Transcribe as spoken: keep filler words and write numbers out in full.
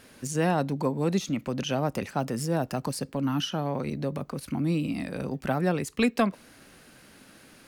zea, dugogodišnji podržavatelj ha de zea, tako se ponašao i doba kad smo mi upravljali Splitom.